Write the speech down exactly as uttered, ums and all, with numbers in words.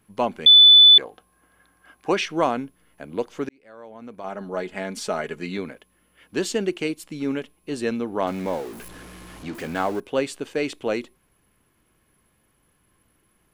bumping the field. Push Run and look for the arrow on the bottom right-hand side of the unit. This indicates the unit is in the run mode. You can now replace the faceplate